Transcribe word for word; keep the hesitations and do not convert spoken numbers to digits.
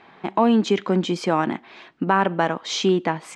o in circoncisione, barbaro, sciita,